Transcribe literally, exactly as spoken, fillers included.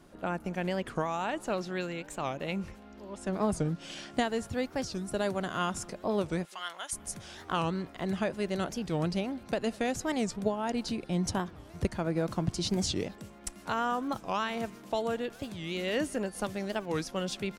I think I nearly cried, so it was really exciting. Awesome, awesome. Now, there's three questions that I want to ask all of the finalists, um, and hopefully they're not too daunting. But the first one is, why did you enter the CoverGirl competition this year? Um, I have followed it for years, and it's something that I've always wanted to be